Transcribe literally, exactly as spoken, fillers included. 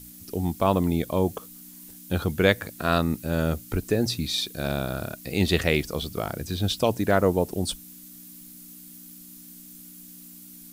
op een bepaalde manier ook een gebrek aan uh, pretenties uh, in zich heeft, als het ware. Het is een stad die daardoor wat ons